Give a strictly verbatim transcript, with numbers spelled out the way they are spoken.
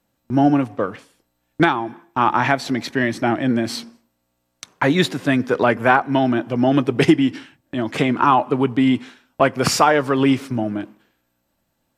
moment of birth. Now, uh, I have some experience now in this. I used to think that like that moment, the moment the baby, you know, came out, that would be like the sigh of relief moment.